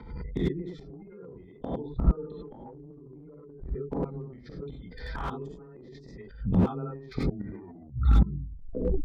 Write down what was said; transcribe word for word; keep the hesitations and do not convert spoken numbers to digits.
এতে সৌদি আরবে অবস্থানরত অঙ্গ রোহিঙ্গাদের ফেরত পাঠানোর বিষয়টি আলোচনায় এসেছে বাংলাদেশ সৌদি